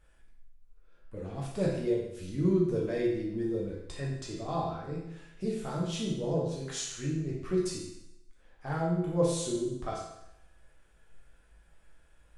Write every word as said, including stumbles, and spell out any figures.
But after he had viewed the lady with an attentive eye, he found she was extremely pretty, and was soon puzzled.